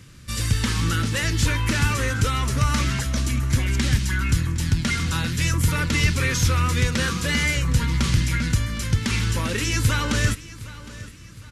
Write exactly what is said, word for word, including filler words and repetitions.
На день чекали довго, а він собі прийшов і не день. Порізали